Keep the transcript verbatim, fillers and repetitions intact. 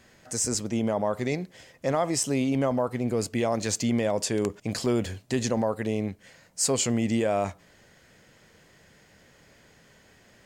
practices with email marketing. And obviously, email marketing goes beyond just email to include digital marketing, social media,